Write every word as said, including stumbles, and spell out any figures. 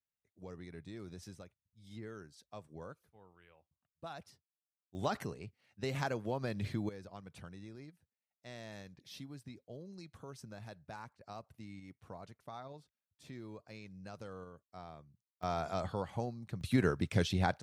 what are we going to do? This is like years of work. For real. But luckily, they had a woman who was on maternity leave, and she was the only person that had backed up the project files to another, um, uh, uh, her home computer, because she had to